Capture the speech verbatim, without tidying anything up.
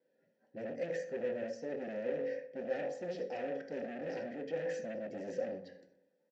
Ex-Gouverneur Silverell bewarb sich auch der junge Andrew Jackson um dieses Amt.